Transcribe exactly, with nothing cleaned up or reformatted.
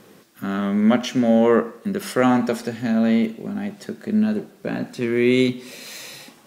uh, much more in the front of the heli when I took another battery.